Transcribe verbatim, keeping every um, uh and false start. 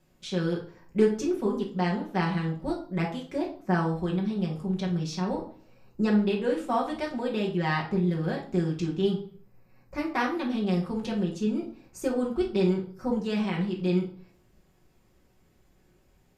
sự được chính phủ Nhật Bản và Hàn Quốc đã ký kết vào hồi năm hai nghìn không trăm mười sáu nhằm để đối phó với các mối đe dọa tên lửa từ Triều Tiên. Tháng tám năm hai nghìn không trăm mười chín, Seoul quyết định không gia hạn hiệp định.